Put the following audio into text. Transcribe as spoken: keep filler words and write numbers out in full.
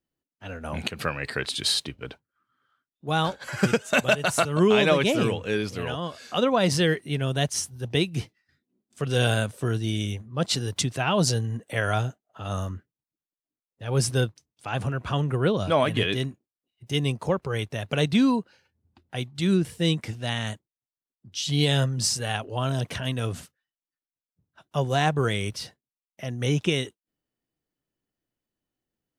I don't know. And confirm my crit's just stupid. Well, it's, but it's the rule. I know of the it's game, the rule. It is the rule. Know? Otherwise, there, you know, that's the big for the for the much of the two thousand era. Um, that was the five hundred pound gorilla. No, I get it. It didn't, it didn't incorporate that, but I do, I do think that G Ms that want to kind of elaborate and make it